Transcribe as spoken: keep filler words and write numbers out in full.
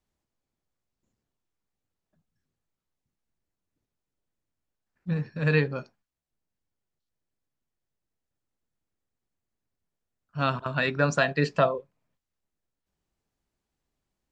अरे वाह। हाँ हाँ हाँ, एकदम साइंटिस्ट था वो।